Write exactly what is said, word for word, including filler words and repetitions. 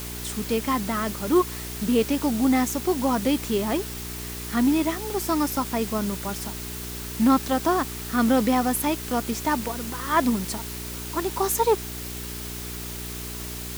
छुटेका दागहरू भेटेको गुनासो पो गर्दै थिए है। हामीले राम्रोसँग सफाइ गर्नुपर्छ, नत्र त हाम्रो व्यावसायिक प्रतिष्ठा बर्बाद हुन्छ। अनि कसरी